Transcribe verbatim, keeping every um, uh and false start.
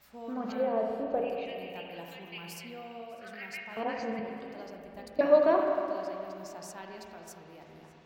मुझे आज की परीक्षा també la formació és un espai per totes les entitats per totes les eines necessàries per al seu dia a dia.